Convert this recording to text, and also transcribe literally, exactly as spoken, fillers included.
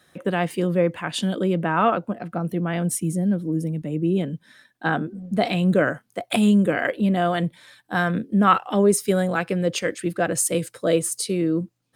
that I feel very passionately about. I've I've gone through my own season of losing a baby and, um, the anger the anger, you know, and, um, not always feeling like in the church we've got a safe place to